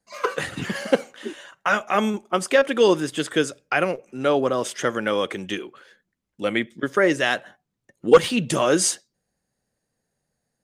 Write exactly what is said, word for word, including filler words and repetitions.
I, I'm I'm skeptical of this just because I don't know what else Trevor Noah can do. Let me rephrase that. What he does